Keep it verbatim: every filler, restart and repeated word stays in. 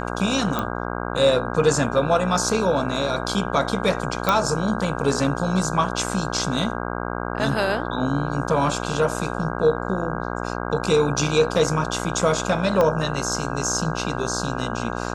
pequena, é, por exemplo, eu moro em Maceió, né? Aqui, aqui perto de casa não tem, por exemplo, uma Smart Fit, né? Uhum. Então, então acho que já fica um pouco, porque eu diria que a Smart Fit eu acho que é a melhor, né? Nesse, nesse sentido, assim, né? De